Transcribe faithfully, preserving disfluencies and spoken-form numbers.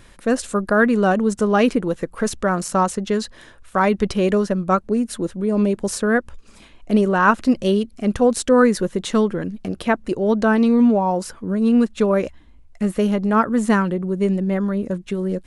Breakfast for Gardy Ludd was delighted with the crisp brown sausages, fried potatoes, and buckwheats with real maple syrup, and he laughed and ate and told stories with the children and kept the old dining room walls ringing with joy as they had not resounded within the memory of Julia